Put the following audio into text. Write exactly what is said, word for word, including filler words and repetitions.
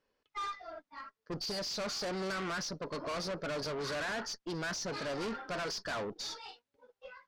Potser açò sembla massa poca cosa per als agosarats i massa atrevit per als cauts.